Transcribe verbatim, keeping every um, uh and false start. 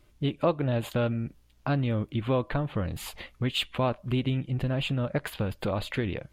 It organized the annual Evoke Conference, which brought leading international experts to Australia.